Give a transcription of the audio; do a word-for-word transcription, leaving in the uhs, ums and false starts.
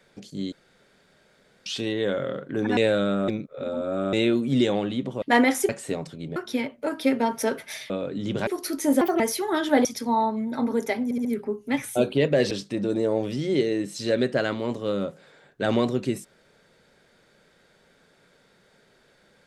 qui chez euh, le mais, euh, euh, mais il est en libre bah, merci. accès entre guillemets. Ok, ok, ben top. Euh, libre pour toutes ces informations, hein, je vais aller petit tour en, en Bretagne du coup. Merci. Ok, bah, je t'ai donné envie et si jamais tu as la moindre, la moindre question.